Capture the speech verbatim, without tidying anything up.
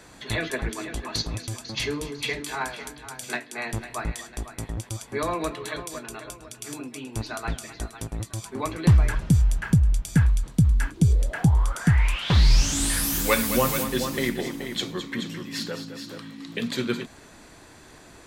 to help everyone if possible. Jew, Gentile, black man, white. We all want to help one another. Human beings are like that. We want to live by it. When one is able to repeatedly step into the